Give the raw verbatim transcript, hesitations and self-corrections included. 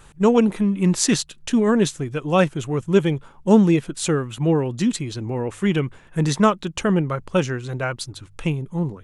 No one can insist too earnestly that life is worth living only if it serves moral duties and moral freedom, and is not determined by pleasures and absence of pain only.